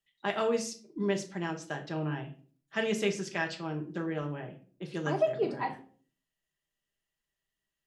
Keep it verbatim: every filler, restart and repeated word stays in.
I always mispronounce that, don't I? How do you say Saskatchewan the real way if you live I think there? You, I,